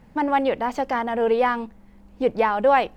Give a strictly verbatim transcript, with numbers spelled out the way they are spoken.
มันวันหยุดราชการหรือยังหยุดยาวด้วย